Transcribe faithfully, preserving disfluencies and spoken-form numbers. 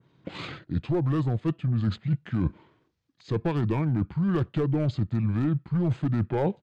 Et toi, Blaise, en fait, tu nous expliques que ça paraît dingue, mais plus la cadence est élevée, plus on fait des pas,